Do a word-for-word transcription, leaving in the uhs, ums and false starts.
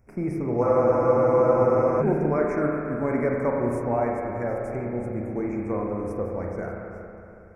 Keys to the lecture. With the lecture, you're going to get a couple of slides that have tables and equations on them and stuff like that.